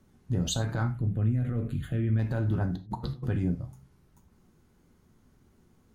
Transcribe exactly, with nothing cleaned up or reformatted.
de Osaka componía rock y heavy metal durante un corto periodo.